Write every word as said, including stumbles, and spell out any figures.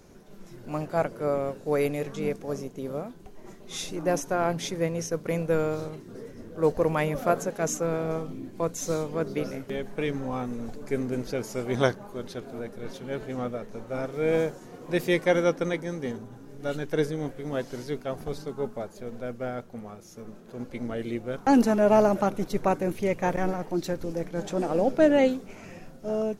Mă încarcă cu o energie pozitivă și de asta am și venit să prind locuri mai în față ca să pot să văd bine. E primul an când încerc să vin la concertul de Crăciun, e prima dată, dar de fiecare dată ne gândim. Dar ne trezim un pic mai târziu, că am fost ocupați. Eu de-abia acum sunt un pic mai liber. În general am participat în fiecare an la concertul de Crăciun al operei.